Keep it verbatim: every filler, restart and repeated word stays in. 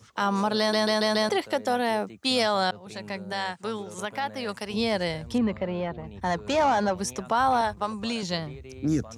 А Марлен Дитрих, которая пела уже, когда был закат ее карьеры, кинокарьеры, она пела, она выступала вам ближе? Нет.